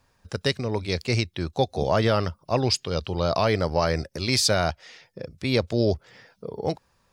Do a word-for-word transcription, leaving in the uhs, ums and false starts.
että teknologia kehittyy koko ajan, alustoja tulee aina vain lisää. Pia Puu, on